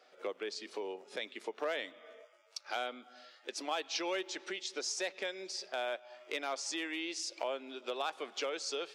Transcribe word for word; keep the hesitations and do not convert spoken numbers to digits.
God bless you for, thank you for praying. Um, it's my joy to preach the second uh, in our series on the life of Joseph.